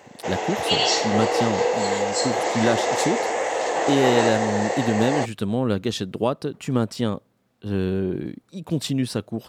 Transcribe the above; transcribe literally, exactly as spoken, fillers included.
La course, il maintient, il court, tu lâches, il saute et hem et de même justement la gâchette droite, tu maintiens, heu, il continue sa course